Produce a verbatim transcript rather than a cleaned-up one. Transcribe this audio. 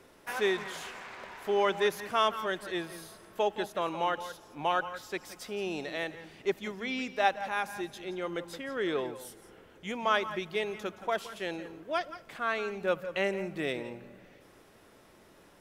message for this conference is focused on March, Mark sixteen, and if you read that passage in your materials, you might begin to question what kind of ending